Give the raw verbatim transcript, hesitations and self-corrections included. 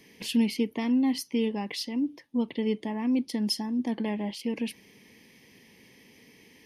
El sol·licitant estiga exempt, ho acreditarà mitjançant declaració respectiva.